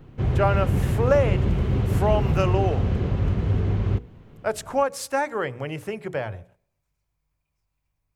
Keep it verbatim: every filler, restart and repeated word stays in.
Jonah fled from the Lord. That's quite staggering when you think about it.